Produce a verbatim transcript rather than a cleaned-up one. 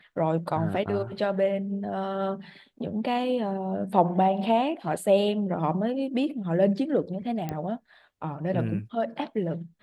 rồi còn À, phải đưa à, cho bên ờ, những cái ờ, phòng ban khác họ xem rồi họ mới biết họ lên chiến lược như thế nào á. Ờ, nên là cũng ừ. hơi áp lực.